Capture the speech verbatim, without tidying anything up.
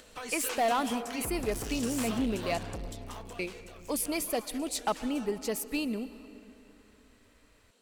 ਇਸ ਤਰ੍ਹਾਂ ਦੀ ਕਿਸੇ ਵਿਅਕਤੀ ਨੂੰ ਨਹੀਂ ਮਿਲਿਆ ਤੇ ਉਸਨੇ ਸੱਚਮੁੱਚ ਆਪਣੀ ਦਿਲਚਸਪੀ ਨੂੰ